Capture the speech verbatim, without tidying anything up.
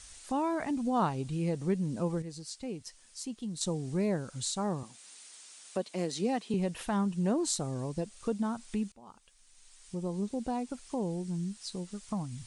Far and wide he had ridden over his estates, seeking so rare a sorrow. But as yet he had found no sorrow that could not be bought with a little bag of gold and silver coin.